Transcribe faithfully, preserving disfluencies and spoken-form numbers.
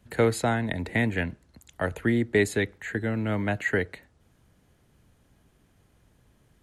cosine, and tangent are three basic trigonometric